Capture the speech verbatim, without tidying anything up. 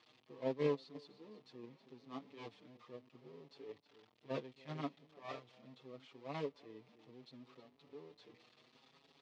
For although sensibility does not give incorruptibility, yet it cannot deprive intellectuality of its incorruptibility.